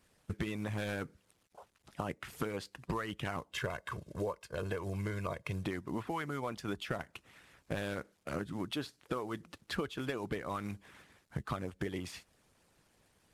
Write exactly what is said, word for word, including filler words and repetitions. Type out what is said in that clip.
been her like first breakout track, What a Little Moonlight Can Do. But before we move on to the track, uh, I just thought we'd touch a little bit on kind of Billy's